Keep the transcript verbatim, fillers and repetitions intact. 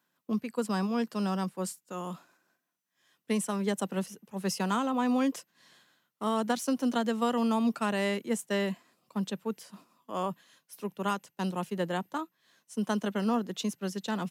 un picuț mai mult, uneori am fost uh, prinsă în viața profesională mai mult, uh, dar sunt într-adevăr un om care este conceput, uh, structurat pentru a fi de dreapta. Sunt antreprenor de cincisprezece ani, am